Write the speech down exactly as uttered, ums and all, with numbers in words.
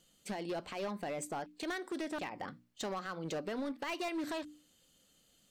ایتالیا پیام فرستاد که من کودتا کردم، شما همونجا بمون و اگر میخوای